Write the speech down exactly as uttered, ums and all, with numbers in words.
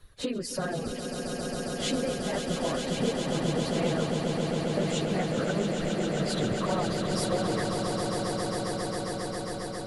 She was silent. She didn't have the heart to hit when he was down, though she had her own opinions to the cost of his life.